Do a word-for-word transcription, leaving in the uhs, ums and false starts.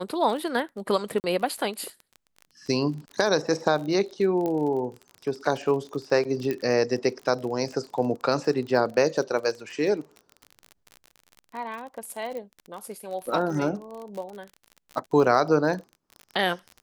Muito longe, né? Um quilômetro e meio é bastante. Sim. Cara, você sabia que, o, que os cachorros conseguem de- é, detectar doenças como câncer e diabetes através do cheiro? Caraca, sério? Nossa, eles têm um olfato Aham. meio bom, né? Apurado, né? É.